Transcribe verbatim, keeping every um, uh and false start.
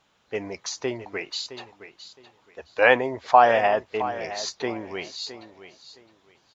been extinguished. The burning fire had been extinguished.